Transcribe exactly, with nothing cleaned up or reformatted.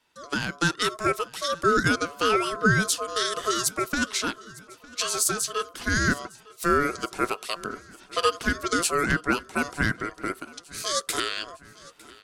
That imperfect people are the very ones who need his perfection. Jesus says he didn't come for the perfect people. He didn't come for those who are perfect. He came